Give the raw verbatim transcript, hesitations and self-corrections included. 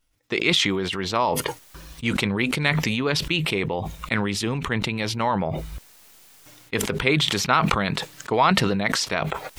The issue is resolved. You can reconnect the U S B cable and resume printing as normal. If the page does not print, go on to the next step.